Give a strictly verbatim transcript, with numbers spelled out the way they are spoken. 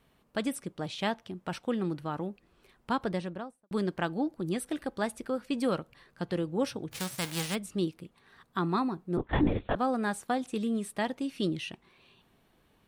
по детской площадке, по школьному двору. Папа даже брал с собой на прогулку несколько пластиковых ведерок, которые Гоша учился объезжать змейкой, а мама мелками рисовала на асфальте линии старта и финиша